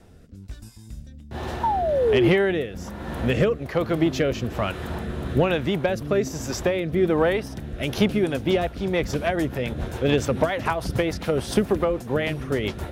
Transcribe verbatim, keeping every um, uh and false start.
And here it is, the Hilton Cocoa Beach Oceanfront. One of the best places to stay and view the race and keep you in the V I P mix of everything that is the Bright House Space Coast Superboat Grand Prix.